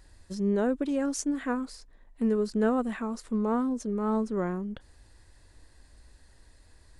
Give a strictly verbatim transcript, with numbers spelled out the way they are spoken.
There was nobody else in the house, and there was no other house for miles and miles around.